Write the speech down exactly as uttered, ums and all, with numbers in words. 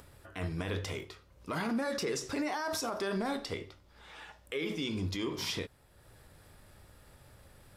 and meditate. Learn how to meditate. There's plenty of apps out there to meditate. Eighth thing you can do, shit.